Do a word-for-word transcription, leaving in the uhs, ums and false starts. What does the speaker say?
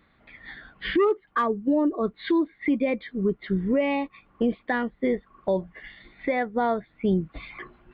Fruits are one or two seeded with rare instances of several seeds.